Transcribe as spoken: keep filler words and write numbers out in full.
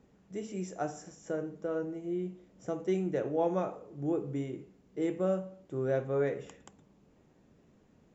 this is certainly something that Walmart would be able to leverage